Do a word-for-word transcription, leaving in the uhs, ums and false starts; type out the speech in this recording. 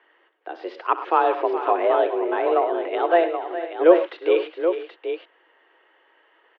Das ist Abfall vom vorherigen Meiler und Erde, luftdicht, luftdicht.